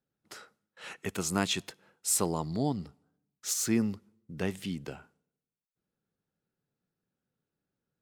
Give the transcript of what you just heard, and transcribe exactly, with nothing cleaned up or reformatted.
Это значит Соломон, сын Давида.